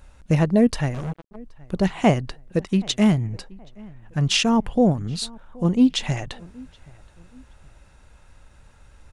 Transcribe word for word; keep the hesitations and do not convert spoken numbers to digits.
They had no tail, but a head at each end, and sharp horns on each head.